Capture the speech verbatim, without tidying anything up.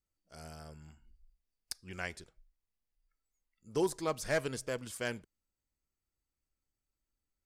um, United. Those clubs have an established fan base.